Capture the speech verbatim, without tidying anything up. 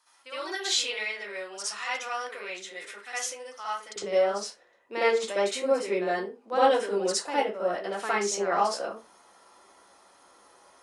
The only machinery in the room was a hydraulic arrangement for pressing the cloth into bales, managed by two or three men, one of whom was quite a poet and a fine singer also.